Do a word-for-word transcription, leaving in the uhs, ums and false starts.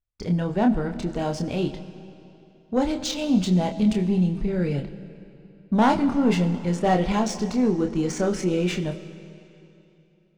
in November of two thousand eight. What had changed in that intervening period? My conclusion is that it has to do with the association of